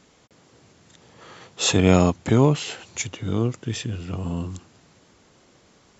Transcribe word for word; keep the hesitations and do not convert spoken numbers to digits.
сериал пес четвертый сезон